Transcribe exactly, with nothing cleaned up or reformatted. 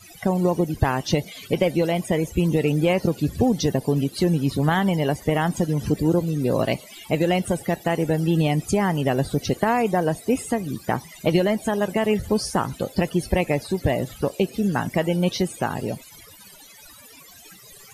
un luogo di pace ed è violenza respingere indietro chi fugge da condizioni disumane nella speranza di un futuro migliore. È violenza scartare bambini e anziani dalla società e dalla stessa vita. È violenza allargare il fossato tra chi spreca il superfluo e chi manca del necessario.